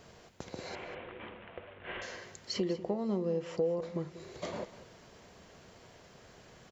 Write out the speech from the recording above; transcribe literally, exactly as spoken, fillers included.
силиконовые формы